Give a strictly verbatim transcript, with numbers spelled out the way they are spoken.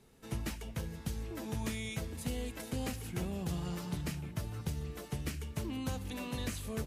We take the floor. Nothing is for